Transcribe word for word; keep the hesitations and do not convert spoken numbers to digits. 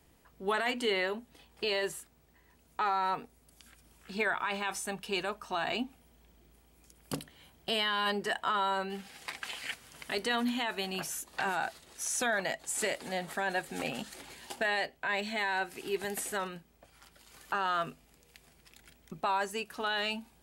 What I do is, um, here I have some Kato clay, and um, I don't have any uh, Cernit sitting in front of me, but I have even some um, Bozzy clay.